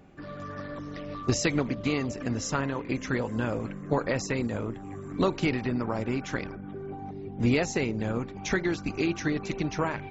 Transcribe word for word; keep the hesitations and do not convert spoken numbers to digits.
The signal begins in the sinoatrial node, or S A node, located in the right atrium. The S A node triggers the atria to contract.